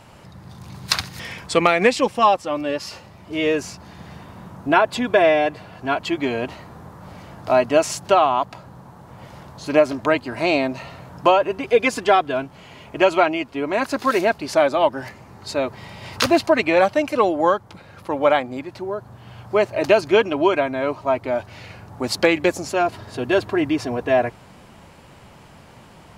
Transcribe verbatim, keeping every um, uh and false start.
So my initial thoughts on this is not too bad, not too good. Uh, it does stop, so it doesn't break your hand, but it, it gets the job done. It does what I need to do. I mean, that's a pretty hefty size auger, so it is pretty good. I think it'll work for what I need it to work with. It does good in the wood, I know, like uh, with spade bits and stuff, so it does pretty decent with that.